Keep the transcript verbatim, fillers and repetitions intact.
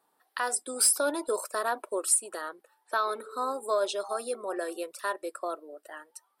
از دوستان دخترم پرسیدم و آنها واژه‌های ملایم‌تر به کار بردند.